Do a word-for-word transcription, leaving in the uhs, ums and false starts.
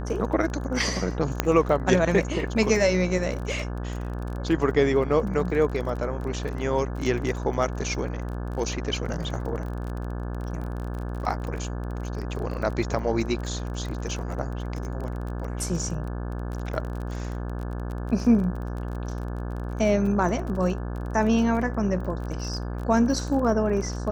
¿Sí? No, correcto, correcto, correcto. No lo cambié. Vale, vale, me, me queda ahí, me queda ahí. Sí, porque digo, no, no creo que Matar a un ruiseñor y El viejo mar te suene. O si te suenan esas obras. Ah, por eso. Pues te he dicho, bueno, una pista Moby Dick sí te sonará. Así que digo, bueno, por eso. Sí, sí. Claro. eh, vale, voy. También ahora con deportes. ¿Cuántos jugadores